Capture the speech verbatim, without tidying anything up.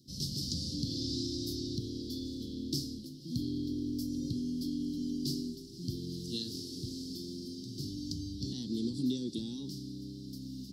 เนี่ยแอบหนีมาคนเดียวอีกแล้ว